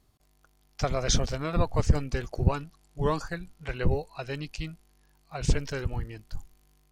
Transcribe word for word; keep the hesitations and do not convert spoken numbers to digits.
Tras la desordenada evacuación del Kubán, Wrangel relevó a Denikin al frente del movimiento.